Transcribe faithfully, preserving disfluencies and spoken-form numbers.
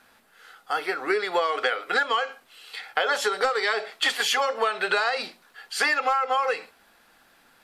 I get really wild about it. But never mind. Hey, listen, I've got to go. Just a short one today. See you tomorrow morning.